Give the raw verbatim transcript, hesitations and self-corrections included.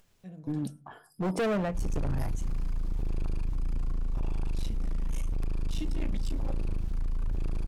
되는 거죠. 음, 목적을 치즈로 해야지. 아, 치, 치즈에 미친 것 같아.